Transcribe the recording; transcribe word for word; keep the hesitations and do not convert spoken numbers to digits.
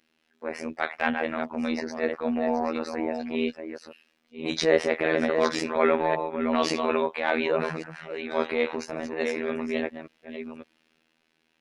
pues impactante, ¿no? Como dice usted, como yo estoy aquí. Nietzsche decía que era el mejor psicólogo, no psicólogo que ha habido, porque justamente describe muy bien